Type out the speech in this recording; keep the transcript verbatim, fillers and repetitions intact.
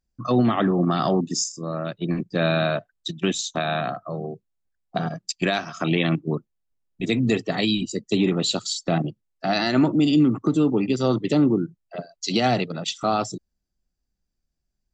أو معلومة أو قصة أنت تدرسها أو آه، تقراها، خلينا نقول بتقدر تعيش التجربة شخص تاني. آه، أنا مؤمن إنه الكتب والقصص بتنقل آه، تجارب الأشخاص